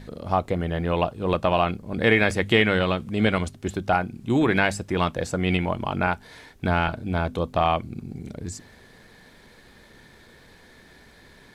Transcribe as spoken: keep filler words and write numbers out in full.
hakeminen, jolla, jolla tavallaan on erinäisiä keinoja, joilla nimenomaan pystytään juuri näissä tilanteissa minimoimaan nämä, nämä, nämä tuota,